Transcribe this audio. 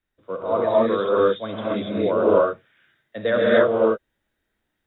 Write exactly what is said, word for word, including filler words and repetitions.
for August first, twenty twenty-four, and therefore